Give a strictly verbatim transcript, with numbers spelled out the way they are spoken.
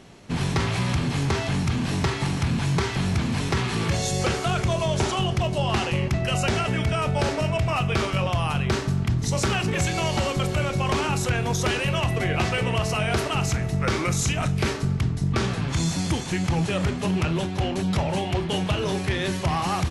Spettacolo solo popolare, casacati un capo, proprio parte con galari. Sospes che si nota da queste parolacce, non sei dei nostri, attendono la saga strasse, per le siacche. Tutti pronti al ritornello con un coro molto bello che fa